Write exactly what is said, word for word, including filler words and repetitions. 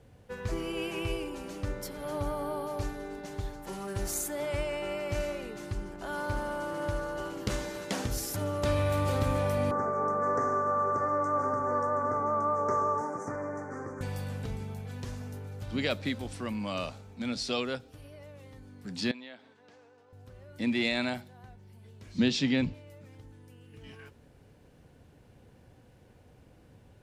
Be told for the saving of the soul. We got people from uh, Minnesota, Virginia, Indiana, Michigan.